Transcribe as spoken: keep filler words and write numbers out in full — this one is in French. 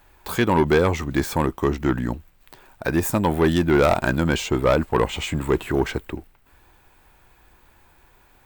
Entré dans l'auberge où descend le coche de Lyon, à dessein d'envoyer de là un homme à cheval pour leur chercher une voiture au château.